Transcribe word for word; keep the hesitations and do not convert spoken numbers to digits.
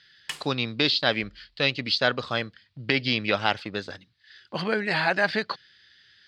کنیم بشنویم تا اینکه بیشتر بخوایم بگیم یا حرفی بزنیم. آخه ببینید هدف